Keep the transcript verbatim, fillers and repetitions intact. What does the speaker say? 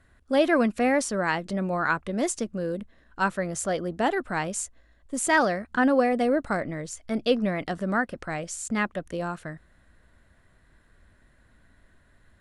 Later, when Ferris arrived in a more optimistic mood, offering a slightly better price, the seller, unaware they were partners and ignorant of the market price, snapped up the offer.